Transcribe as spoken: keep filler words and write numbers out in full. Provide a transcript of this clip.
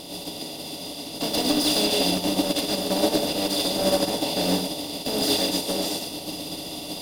demonstration in which a roller coaster ride occurred illustrates this.